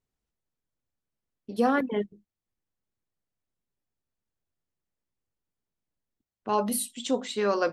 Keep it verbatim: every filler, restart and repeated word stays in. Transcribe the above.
Yani va- bir- birçok şey olabilir.